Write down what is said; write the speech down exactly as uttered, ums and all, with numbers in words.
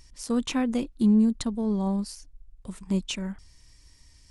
Such are the immutable laws of nature.